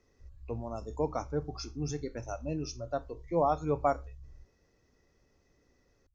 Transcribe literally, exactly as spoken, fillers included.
Το μοναδικό καφέ που ξυπνούσε και πεθαμένους μετά από το πιο άγριο πάρτι.